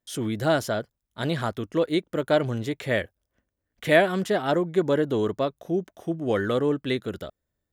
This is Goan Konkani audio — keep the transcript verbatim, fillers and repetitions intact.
सुविधा आसात, आनी हातूंतलो एक प्रकार म्हणजे खेळ. खेळ आमचें आरोग्य बरें दवरपाक खूब खूब व्हडलो रोल प्ले करता.